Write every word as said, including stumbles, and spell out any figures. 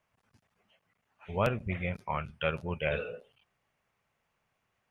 Work began on "Turbo Dash".